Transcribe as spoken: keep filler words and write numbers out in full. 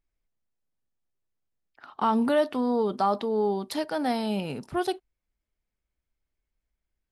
아, 안 그래도 나도 최근에 프로젝트